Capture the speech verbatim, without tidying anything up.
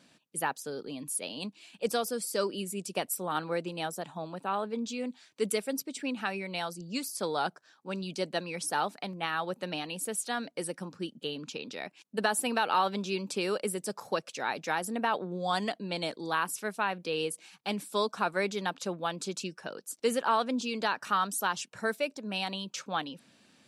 is absolutely insane. It's also so easy to get salon-worthy nails at home with Olive and June. The difference between how your nails used to look when you did them yourself and now with the Mani system is a complete game changer. The best thing about Olive and June too is it's a quick dry. Dries in about one minute, lasts for five days, and full coverage in up to one to two coats. Visit olive and june dot com slash perfect mani twenty.